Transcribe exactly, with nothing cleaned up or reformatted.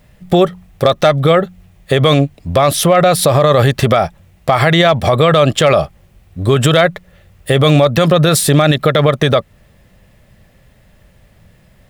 ପୁର ପ୍ରତାପଗଡ଼ ଏବଂ ବାଂଶୱାଡ଼ା ସହର ରହିଥିବା ପାହାଡ଼ିଆ ଭଗଡ଼ ଅଞ୍ଚଳ ଗୁଜରାଟ ଏବଂ ମଧ୍ୟପ୍ରଦେଶ ସୀମା ନିକଟବର୍ତ୍ତୀ